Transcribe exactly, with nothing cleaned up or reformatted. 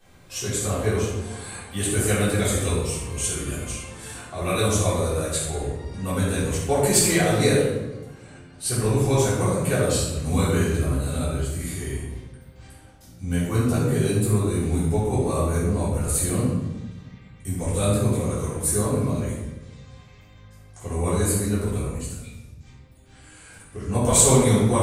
extranjeros y especialmente casi todos los sevillanos. Hablaremos ahora de la Expo noventa y dos, porque es que ayer se produjo, ¿se acuerdan que a las nueve de la mañana les dije, me cuentan que dentro de muy poco va a haber una operación importante contra la corrupción en Madrid, con los guardias civiles protagonistas? Pues no pasó ni un cuarto.